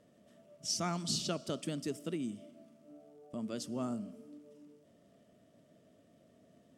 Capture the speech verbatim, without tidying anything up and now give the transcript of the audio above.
Psalms chapter twenty-three, from verse one.